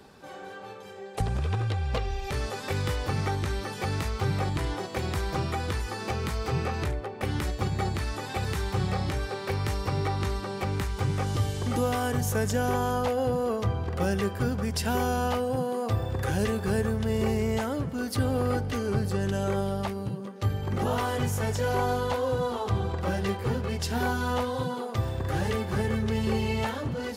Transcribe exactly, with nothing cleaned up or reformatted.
द्वार सजाओ, पलक बिछाओ, घर घर में अब जोत जलाओ। द्वार सजाओ, पलक बिछाओ, घर घर में अब